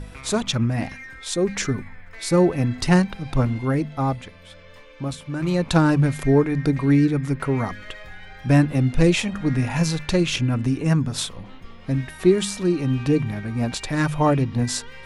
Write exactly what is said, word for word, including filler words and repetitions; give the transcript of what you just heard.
Such a man, so true, so intent upon great objects, must many a time have thwarted the greed of the corrupt, been impatient with the hesitation of the imbecile, and fiercely indignant against half-heartedness